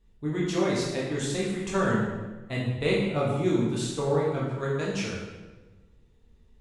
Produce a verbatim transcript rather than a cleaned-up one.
We rejoice at your safe return and beg of you the story of your adventure.